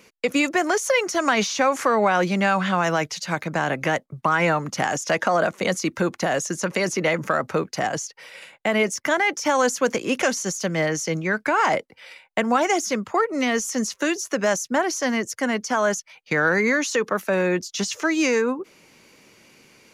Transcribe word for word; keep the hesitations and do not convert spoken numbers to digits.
If you've been listening to my show for a while, you know how I like to talk about a gut biome test. I call it a fancy poop test. It's a fancy name for a poop test. And it's going to tell us what the ecosystem is in your gut. And why that's important is since food's the best medicine, it's going to tell us, here are your superfoods just for you.